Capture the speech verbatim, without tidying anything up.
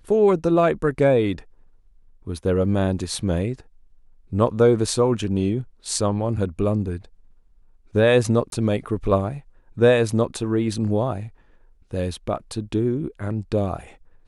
Forward the Light Brigade! Was there a man dismayed? Not though the soldier knew someone had blundered. Theirs not to make reply, theirs not to reason why, theirs but to do and die,